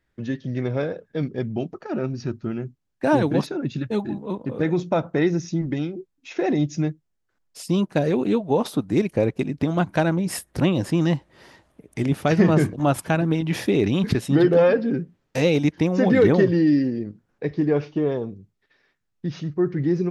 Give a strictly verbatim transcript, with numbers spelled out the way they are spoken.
O Jake Gyllenhaal é, é, é bom pra caramba esse ator, né? É Cara, eu gosto. impressionante. Ele, Eu, ele, ele pega eu- uns papéis, assim, bem diferentes, né? sim, cara, eu, eu gosto dele, cara, que ele tem uma cara meio estranha, assim, né? Ele faz umas, umas caras meio diferentes, assim, tipo. Verdade. É, ele tem um Você viu olhão. aquele, aquele, acho que é, ixi, em português